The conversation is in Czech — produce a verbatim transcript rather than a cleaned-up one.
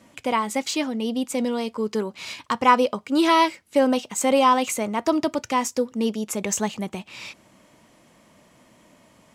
která ze všeho nejvíce miluje kulturu. A právě o knihách, filmech a seriálech se na tomto podcastu nejvíce doslechnete.